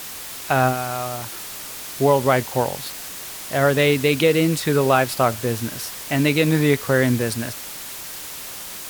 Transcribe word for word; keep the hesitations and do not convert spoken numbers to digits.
uh, worldwide corals, or they, they get into the livestock business, and they get into the aquarium business.